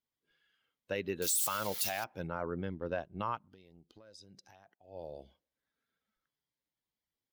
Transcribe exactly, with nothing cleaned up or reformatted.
They did a spinal tap, and I remember that not being pleasant at all.